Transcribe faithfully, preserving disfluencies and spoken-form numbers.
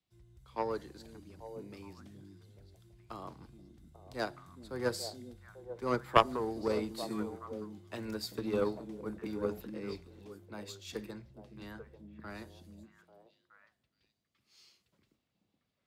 college is going to be amazing. Um, yeah, so I guess the only proper way to end this video would be with a nice chicken, yeah, right?